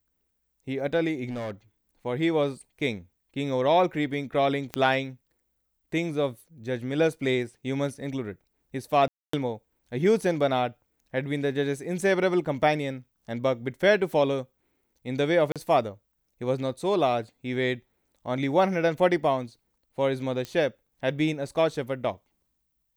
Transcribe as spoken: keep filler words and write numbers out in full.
He utterly ignored, for he was king, king over all creeping, crawling, flying things of Judge Miller's plays, humans included. His father, Elmo, a huge Saint Bernard, had been the judge's inseparable companion, and Buck bid fair to follow in the way of his father. He was not so large, he weighed only one hundred forty pounds, for his mother, Shep, had been a Scotch Shepherd dog.